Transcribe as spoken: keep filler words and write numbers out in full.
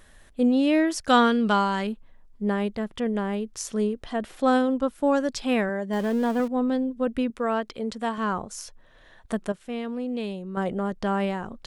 In years gone by, night after night sleep had flown before the terror that another woman would be brought into the house, that the family name might not die out.